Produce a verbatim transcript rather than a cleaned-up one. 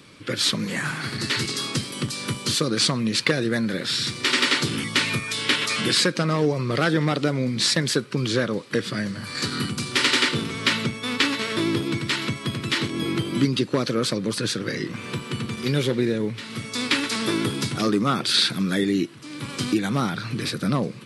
Per somniar. So de somnis cada divendres. De set a nou amb Ràdio Mar d'Amunt, cent set punt zero F M. vint-i-quatre hores al vostre servei. I no us oblideu, el dimarts amb l'Aili i la Mar, de set a nou.